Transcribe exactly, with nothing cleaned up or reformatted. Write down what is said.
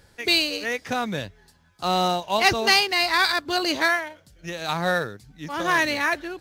Big. They coming. Uh, also, that's Nene. I, I bully her. Yeah, I heard. You well, honey, me. I do